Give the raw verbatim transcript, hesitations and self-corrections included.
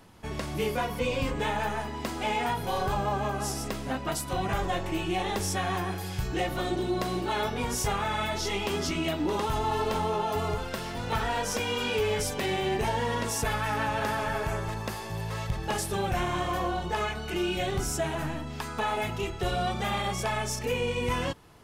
Viva a Vida é a voz da Pastoral da Criança, levando uma mensagem de amor, paz e esperança. Pastoral da Criança, para que todas as crianças